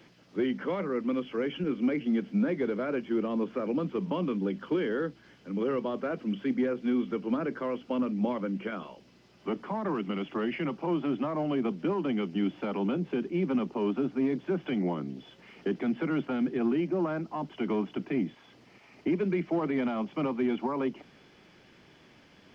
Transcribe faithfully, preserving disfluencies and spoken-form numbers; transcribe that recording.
The Carter administration is making its negative attitude on the settlements abundantly clear, and we'll hear about that from C B S News diplomatic correspondent Marvin Cowell. The Carter administration opposes not only the building of new settlements, it even opposes the existing ones. It considers them illegal and obstacles to peace. Even before the announcement of the Israeli